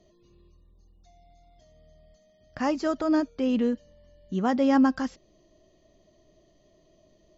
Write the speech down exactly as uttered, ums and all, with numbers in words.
会場となっている岩出山河川